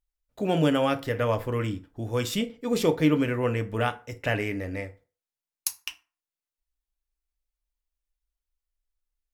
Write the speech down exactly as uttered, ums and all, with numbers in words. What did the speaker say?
Kuma mwena wa kianda wa bururi huho ici igucoka irumirirwo ni mbura itari nene.